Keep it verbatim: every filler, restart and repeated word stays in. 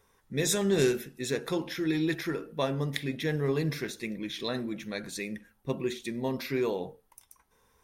Maisonneuve is a culturally literate bi-monthly general interest English language magazine published in Montreal.